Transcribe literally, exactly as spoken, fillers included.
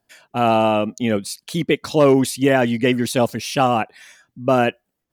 Um, you know, keep it close. Yeah, you gave yourself a shot, but